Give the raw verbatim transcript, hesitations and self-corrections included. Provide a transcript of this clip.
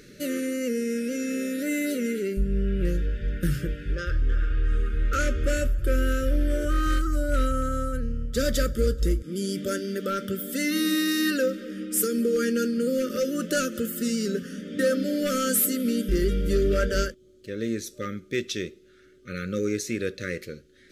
Judge protect me on the battlefield. Some boy don't know how to feel. Them want see me dead, you are that. Kelly is from Pitchy, and I know you see the title.